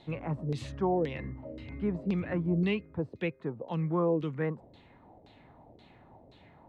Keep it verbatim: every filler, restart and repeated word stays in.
as an historian gives him a unique perspective on world events